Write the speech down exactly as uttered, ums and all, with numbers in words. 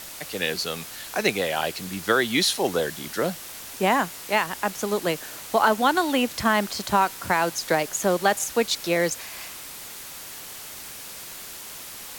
mechanism. I think A I can be very useful there, Deidre. Yeah, yeah, absolutely. Well, I want to leave time to talk CrowdStrike, so let's switch gears.